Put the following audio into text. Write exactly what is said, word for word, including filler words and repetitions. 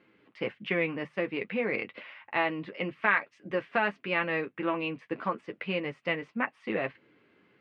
during the Soviet period. And in fact, the first piano belonging to the concert pianist Denis Matsuev